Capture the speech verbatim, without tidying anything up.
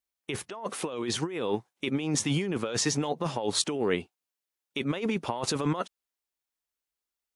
If dark flow is real, it means the universe is not the whole story. It may be part of a much